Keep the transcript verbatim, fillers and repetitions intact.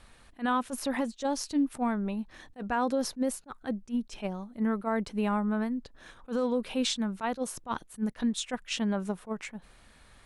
An officer has just informed me that Baldos missed not a detail in regard to the armament or the location of vital spots in the construction of the fortress.